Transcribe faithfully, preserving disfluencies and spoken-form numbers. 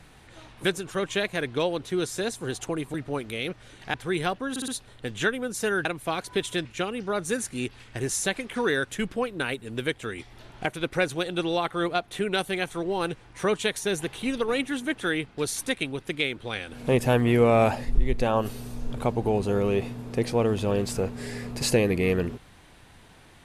Vincent Trocheck had a goal and two assists for his twenty-three point game at three helpers, and journeyman center Adam Fox pitched in Johnny Brodzinski at his second career two-point night in the victory. After the Preds went into the locker room up two nothing after one, Trocheck says the key to the Rangers' victory was sticking with the game plan. Anytime you uh, you get down a couple goals early, it takes a lot of resilience to, to stay in the game. And